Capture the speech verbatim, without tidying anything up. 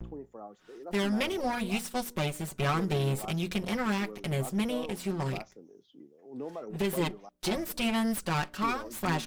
twenty-four hours a day. There are many more useful spaces beyond these, and you can interact in as many as you like. Visit jen stevens dot com slash